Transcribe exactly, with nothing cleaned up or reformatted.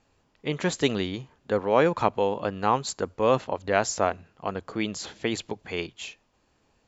Interestingly, the royal couple announced the birth of their son on the Queen's Facebook page